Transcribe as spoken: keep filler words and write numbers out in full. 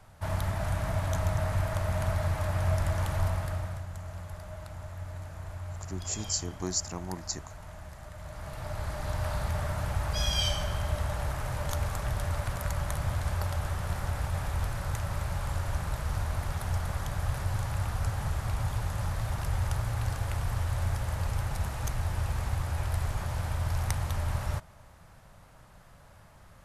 Включите быстро мультик.